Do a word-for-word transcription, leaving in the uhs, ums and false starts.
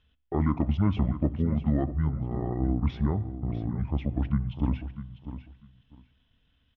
Олег, а вы знаете, вот по поводу обмена э, россиян, э, их освобождения из КРС?